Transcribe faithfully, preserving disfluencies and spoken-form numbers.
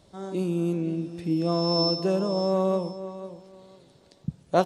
این پیاده را